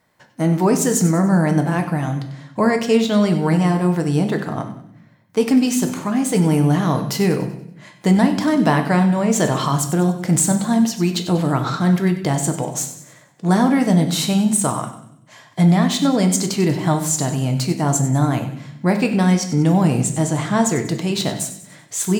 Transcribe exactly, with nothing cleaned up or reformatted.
and voices murmur in the background or occasionally ring out over the intercom. They can be surprisingly loud, too. The nighttime background noise at a hospital can sometimes reach over one hundred decibels, louder than a chainsaw. A National Institute of Health study in two thousand nine recognized noise as a hazard to patients. Sleep